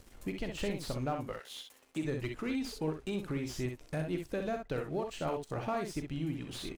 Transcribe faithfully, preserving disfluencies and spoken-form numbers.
we can change some numbers, either decrease or increase it, and if the latter, watch out for high C P U usage.